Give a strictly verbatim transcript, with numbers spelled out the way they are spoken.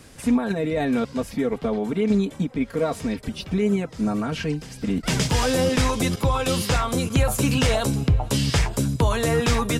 максимально реальную атмосферу того времени и прекрасное впечатление на нашей встрече. Оля любит Колю с давних детских лет. Оля любит